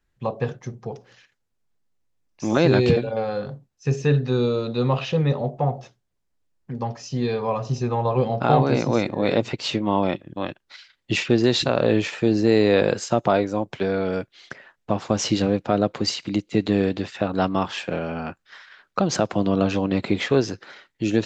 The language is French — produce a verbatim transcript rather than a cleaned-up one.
la perte du poids. Ouais, C'est laquelle? euh, c'est celle de, de marcher, mais en pente. Donc, si, euh, voilà, si c'est dans la rue en Ah pente et ouais, si ouais, ouais, c'est... effectivement, ouais, ouais. Je faisais ça, je faisais euh, ça par exemple, euh, parfois si j'avais pas la possibilité de, de faire de la marche euh, comme ça pendant la journée, quelque chose, je le